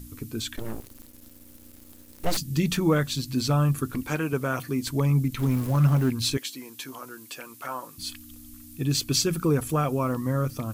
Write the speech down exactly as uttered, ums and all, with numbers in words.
Look at this canoe. This D two X is designed for competitive athletes weighing between one hundred sixty and two hundred ten pounds. It is specifically a flatwater marathon